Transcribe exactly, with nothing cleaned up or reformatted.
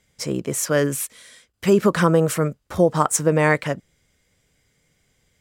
This was people coming from poor parts of America.